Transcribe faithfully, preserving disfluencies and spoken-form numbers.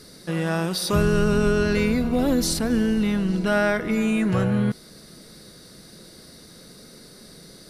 يا صل وسلم دائما